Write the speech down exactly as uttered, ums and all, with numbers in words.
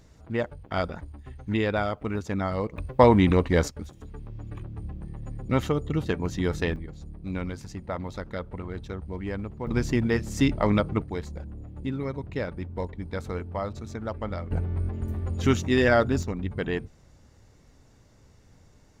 Ada, liderada por el senador Paulino Riascos. Nosotros hemos sido serios, no necesitamos sacar provecho del gobierno por decirle sí a una propuesta y luego quedar de hipócritas o de falsos en la palabra. Sus ideales son diferentes.